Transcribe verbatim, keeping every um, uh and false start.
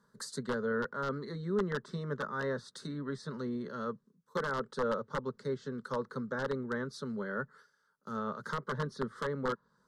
together. Um, you and your team at the I S T recently uh, put out uh, a publication called Combating Ransomware, uh, a comprehensive framework